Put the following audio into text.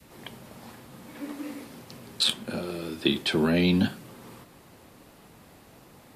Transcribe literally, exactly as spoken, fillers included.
Uh, the terrain